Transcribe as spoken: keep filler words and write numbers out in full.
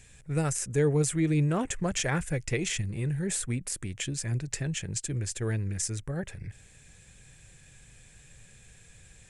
Thus there was really not much affectation in her sweet speeches and attentions to Mister and Missus Barton.